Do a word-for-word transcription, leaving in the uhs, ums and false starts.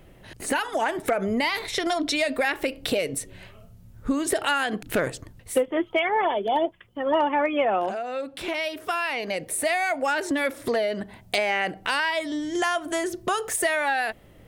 Someone from National Geographic Kids. Who's on first? This is Sarah, yes. Hello, how are you? Okay, fine. It's Sarah Wasner Flynn, and I love this book, Sarah.